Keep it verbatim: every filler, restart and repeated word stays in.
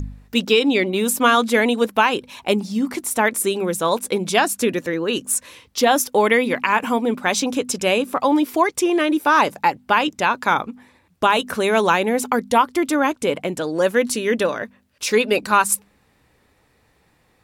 Begin your new smile journey with Byte, and you could start seeing results in just two to three weeks. Just order your at-home impression kit today for only fourteen ninety-five at byte dot com. Byte Clear aligners are doctor-directed and delivered to your door. Treatment costs